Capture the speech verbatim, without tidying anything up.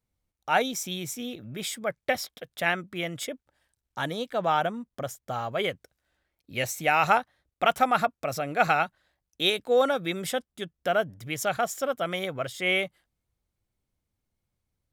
I C C विश्वटेस्ट् championship अनेकवारं प्रस्तावयत्, यस्याः प्रथमः प्रसङ्गः एकोनविंशत्युत्तरद्विसहस्रतमे वर्षे